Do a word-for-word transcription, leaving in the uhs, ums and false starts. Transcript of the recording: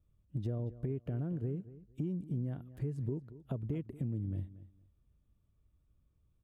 ᱡᱟᱣ ᱯᱮ ᱴᱟᱲᱟᱝ ᱨᱮ ᱤᱧ ᱤᱧᱟᱹᱜ ᱯᱷᱮᱥᱵᱩᱠ ᱟᱯᱰᱮᱴ ᱤᱢᱟᱹᱧ ᱢᱮ।